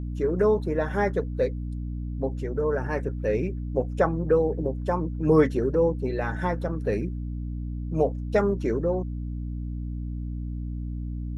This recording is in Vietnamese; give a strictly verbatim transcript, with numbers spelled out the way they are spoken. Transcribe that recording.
triệu đô thì là hai mươi tỷ, một triệu đô là hai mươi tỷ, một trăm đô, một trăm mười triệu đô thì là hai trăm tỷ, một trăm triệu đô